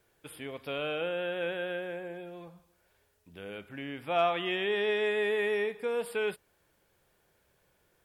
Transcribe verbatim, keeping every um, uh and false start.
Sur terre, de plus variés que ce